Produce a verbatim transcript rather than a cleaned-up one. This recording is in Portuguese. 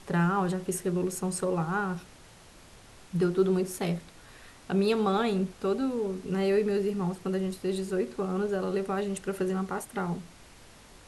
astral, já fiz revolução solar, deu tudo muito certo. A minha mãe, todo, né, eu e meus irmãos, quando a gente fez dezoito anos, ela levou a gente pra fazer mapa astral.